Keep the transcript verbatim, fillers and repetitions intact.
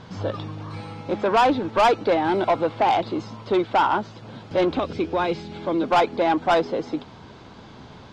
If the rate of breakdown of the fat is too fast, then toxic waste from the breakdown process